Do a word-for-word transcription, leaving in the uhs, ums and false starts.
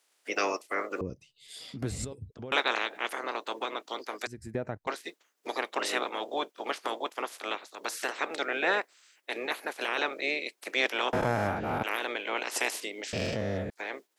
في دوّة فاهم دلوقتي. بالضبط باقول لك على حاجة، عارف إحنا لو طبّقنا الquantum physics ديّة على الكرسي، ممكن الكرسي إمم. يبقى موجود ومش موجود في نفس اللحظة، بس الحمد لله إن إحنا في العالم إيه، الكبير اللي هو العالم اللي هو الأساسي مش فاهم؟